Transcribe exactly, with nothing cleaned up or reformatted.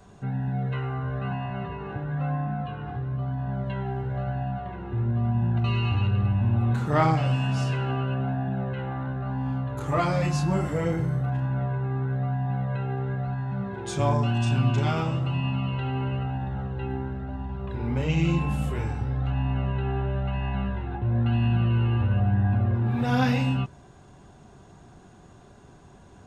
Cries, cries were heard, talked him down and made a friend. Night